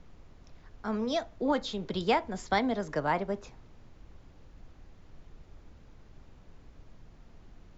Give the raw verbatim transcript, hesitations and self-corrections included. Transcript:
А мне очень приятно с вами разговаривать.